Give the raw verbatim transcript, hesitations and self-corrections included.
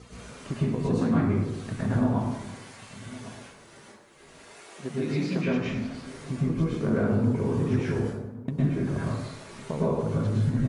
khi một số ngoại hình tại não họ. These injunctions, he pushed around the door of the shore and entered the house, followed by his